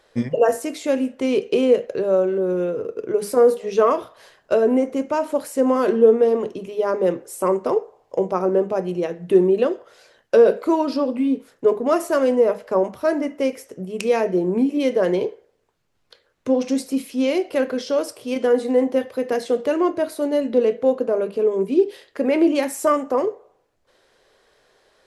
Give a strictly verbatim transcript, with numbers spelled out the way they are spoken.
Mhm. la sexualité et euh, le, le sens du genre euh, n'étaient pas forcément le même il y a même cent ans, on parle même pas d'il y a deux mille ans, euh, qu'aujourd'hui. Donc moi, ça m'énerve quand on prend des textes d'il y a des milliers d'années pour justifier quelque chose qui est dans une interprétation tellement personnelle de l'époque dans laquelle on vit, que même il y a cent ans,